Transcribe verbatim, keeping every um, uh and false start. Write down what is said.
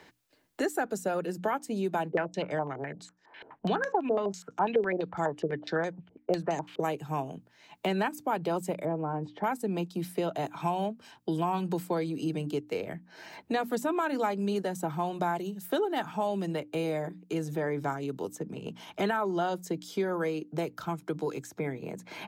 This episode is brought to you by Delta Airlines. One of the most underrated parts of a trip is that flight home. And that's why Delta Airlines tries to make you feel at home long before you even get there. Now, for somebody like me that's a homebody, feeling at home in the air is very valuable to me. And I love to curate that comfortable experience.